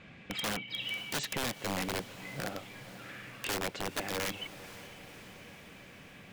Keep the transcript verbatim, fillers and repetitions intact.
front. Disconnect the negative uh, cable to the battery.